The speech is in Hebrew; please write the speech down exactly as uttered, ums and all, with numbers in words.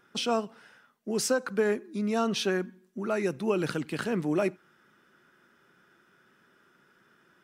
השאר הוא עוסק בעניין שאולי ידוע לחלקכם ואולי